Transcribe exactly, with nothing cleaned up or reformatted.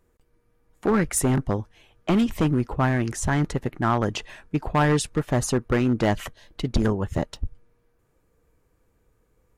For example, anything requiring scientific knowledge requires Professor Brain Death to deal with it.